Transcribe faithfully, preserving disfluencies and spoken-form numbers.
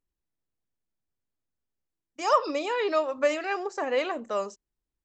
Dios mío, y no pedí una mozzarella entonces.